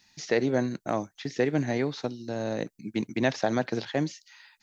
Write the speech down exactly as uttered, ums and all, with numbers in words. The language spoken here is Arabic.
تشيلسي تقريبا اه تشيلسي تقريبا هيوصل، آه، بي- بينافس على المركز الخامس.